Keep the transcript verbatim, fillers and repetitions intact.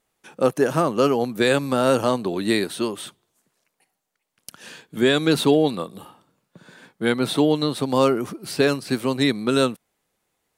att det handlar om vem är han då, Jesus? Vem är sonen? Vem är sonen som har sänts ifrån himmelen